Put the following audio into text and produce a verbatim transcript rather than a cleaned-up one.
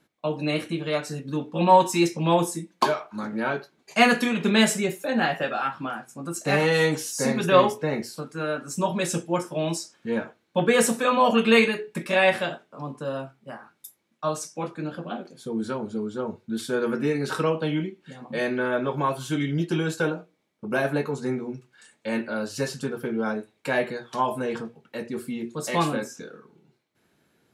Ook de negatieve reacties. Ik bedoel, promotie is promotie. Ja, maakt niet uit. En natuurlijk de mensen die een fannight hebben aangemaakt. Want dat is echt thanks, super thanks, dope. Thanks, thanks. Dat, uh, dat is nog meer support voor ons. Yeah. Probeer zoveel mogelijk leden te krijgen. Want uh, ja, alle support kunnen gebruiken. Sowieso, sowieso. Dus uh, de waardering is groot aan jullie. Ja, en uh, nogmaals, we zullen jullie niet teleurstellen. We blijven lekker ons ding doen. En uh, zesentwintig februari kijken, half negen op R T L vier. Wat spannend.